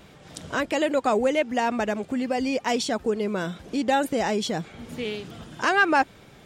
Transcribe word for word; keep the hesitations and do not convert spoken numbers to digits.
An kɛlen don ka wele bila Madame Coulibaly Aïcha Konema. I danse Aïcha. C'est. An ka ma